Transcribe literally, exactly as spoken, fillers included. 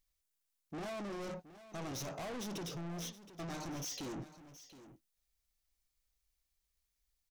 Moarnoer hawwe se alles út it hús en makken it skjin.